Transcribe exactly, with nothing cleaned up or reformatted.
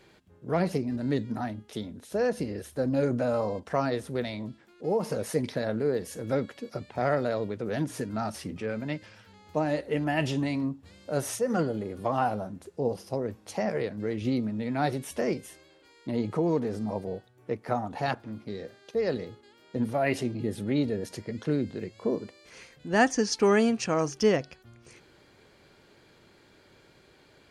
Writing in the mid nineteen thirties, the Nobel Prize-winning author Sinclair Lewis evoked a parallel with events in Nazi Germany by imagining a similarly violent authoritarian regime in the United States. He called his novel It Can't Happen Here, clearly inviting his readers to conclude that it could. That's historian Charles Dick.